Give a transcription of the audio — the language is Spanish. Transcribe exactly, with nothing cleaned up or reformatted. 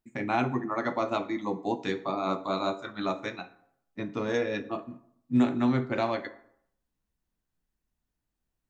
cenar porque no era capaz de abrir los botes pa- para hacerme la cena. Entonces, no, no, no me esperaba que...